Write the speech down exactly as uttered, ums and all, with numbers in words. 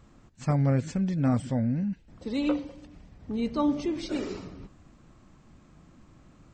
상말 섬지 나송 드리 니동 줍시